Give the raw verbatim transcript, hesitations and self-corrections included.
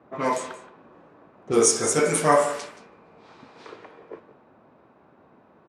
noch das Kassettenfach.